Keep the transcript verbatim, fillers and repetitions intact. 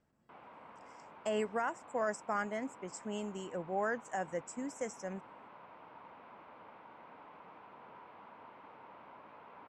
A rough correspondence between the awards of the two systems